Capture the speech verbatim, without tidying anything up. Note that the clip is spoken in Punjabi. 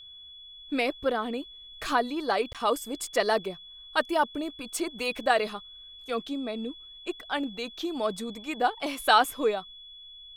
ਮੈਂ ਪੁਰਾਣੇ ਖ਼ਾਲੀ ਲਾਈਟਹਾਊਸ ਵਿੱਚ ਚੱਲਾ ਗਿਆ ਅਤੇ ਆਪਣੇ ਪਿੱਛੇ ਦੇਖਦਾ ਰਿਹਾ ਕਿਉਂਕਿ ਮੈਨੂੰ ਇੱਕ ਅਣਦੇਖੀ ਮੌਜੂਦਗੀ ਦਾ ਅਹਿਸਾਸ ਹੋਇਆ।